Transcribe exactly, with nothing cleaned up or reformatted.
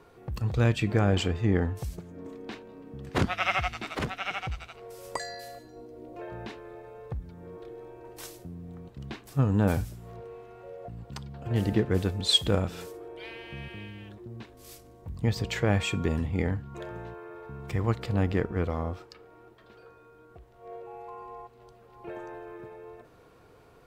I'm glad you guys are here. Oh no. I need to get rid of some stuff. I guess the trash should be in here. Okay, what can I get rid of?